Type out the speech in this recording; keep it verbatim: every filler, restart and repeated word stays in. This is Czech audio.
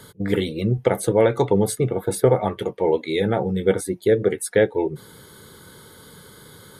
Green pracoval jako pomocný profesor antropologie na Univerzitě Britské Kolumbie.